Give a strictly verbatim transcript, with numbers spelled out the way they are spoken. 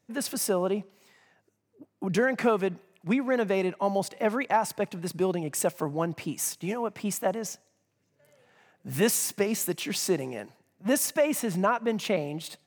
This facility, during COVID, we renovated almost every aspect of this building except for one piece. Do you know what piece that is? This space that you're sitting in. This space has not been changed